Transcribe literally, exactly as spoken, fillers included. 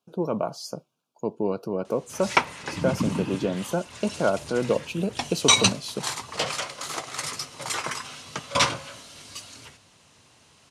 Curvatura bassa, corporatura tozza, scarsa intelligenza e carattere docile e sottomesso.